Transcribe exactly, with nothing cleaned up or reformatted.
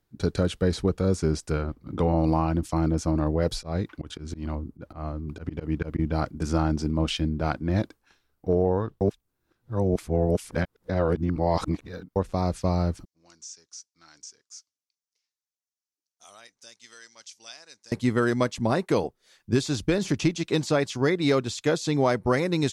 to touch base with us is to go online and find us on our website, which is, you know, um, w w w dot designs in motion dot net, or or four five five one six nine six. All right. Thank you very much, Vlad. And thank you very much, Michael. This has been Strategic Insights Radio, discussing why branding is